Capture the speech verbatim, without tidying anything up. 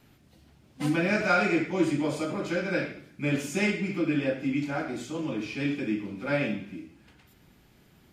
in maniera tale che poi si possa procedere nel seguito delle attività che sono le scelte dei contraenti.